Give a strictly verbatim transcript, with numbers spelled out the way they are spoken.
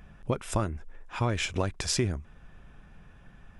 What fun! How I should like to see him.